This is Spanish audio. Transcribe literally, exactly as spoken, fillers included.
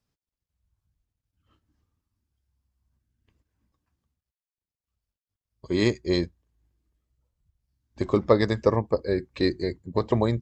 Oye, eh, disculpa que te interrumpa, eh, que eh, encuentro muy